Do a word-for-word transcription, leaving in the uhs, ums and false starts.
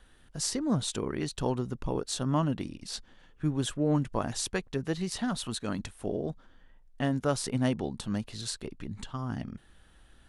A similar story is told of the poet Simonides, who was warned by a spectre that his house was going to fall, and thus enabled to make his escape in time.